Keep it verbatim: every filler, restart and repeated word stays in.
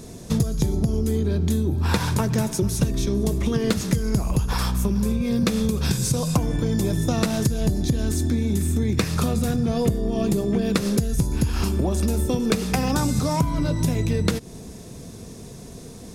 What you want me to do? I got some sexual plans, girl, for me and you. So open your thighs and just be free, cause I know all your witness was meant for me, and I'm gonna take it back.